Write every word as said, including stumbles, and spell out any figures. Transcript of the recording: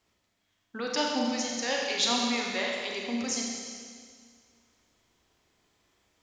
L'auteur-compositeur est Jean-Louis Aubert et les compositeurs